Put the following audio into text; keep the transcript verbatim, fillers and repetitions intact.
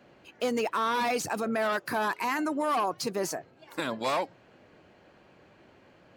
in the eyes of America and the world to visit? Well,